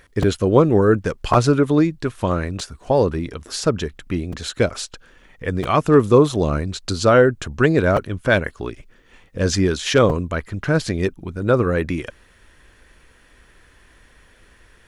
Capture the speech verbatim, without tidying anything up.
It is the one word that positively defines the quality of the subject being discussed, and the author of those lines desired to bring it out emphatically, as he has shown by contrasting it with another idea.